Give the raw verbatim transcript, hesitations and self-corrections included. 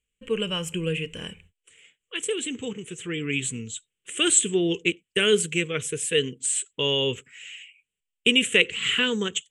podle vás důležité? I'd say it was important for three reasons. First of all, it does give us a sense of, in effect, how much